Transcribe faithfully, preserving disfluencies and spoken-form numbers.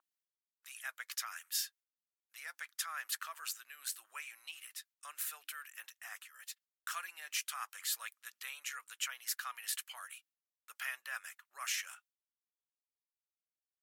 The Epoch Times. The Epoch Times covers the news the way you need it, unfiltered and accurate. Cutting-edge topics like the danger of the Chinese Communist Party, the pandemic, Russia,